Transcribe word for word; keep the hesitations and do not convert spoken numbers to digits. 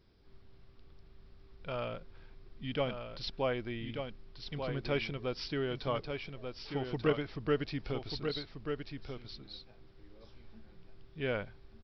uh, you don't uh, display the you don't display implementation the of that stereotype, implementation of that stereotype for, for, brevi for brevity purposes. For, for, brevi for brevity purposes. Yeah.